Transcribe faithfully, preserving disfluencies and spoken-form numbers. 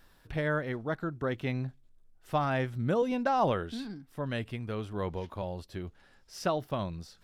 pair a record-breaking five million dollars mm. for making those robocalls to cell phones.